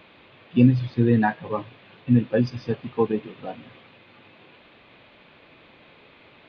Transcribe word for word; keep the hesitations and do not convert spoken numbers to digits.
Tiene su sede en Aqaba, en el país asiático de Jordania.